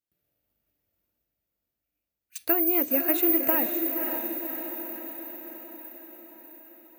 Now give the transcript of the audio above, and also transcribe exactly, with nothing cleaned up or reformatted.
что нет я хочу летать